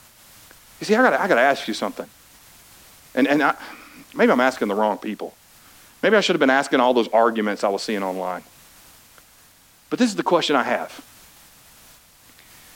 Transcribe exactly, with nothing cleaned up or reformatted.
You see, I got I got to ask you something. And, and I, maybe I'm asking the wrong people. Maybe I should have been asking all those arguments I was seeing online. But this is the question I have.